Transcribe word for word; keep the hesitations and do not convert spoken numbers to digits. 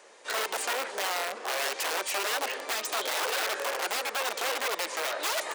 Played before? No. All right, tell us your name. Marcella. Have you ever been in Playboy before? Yes.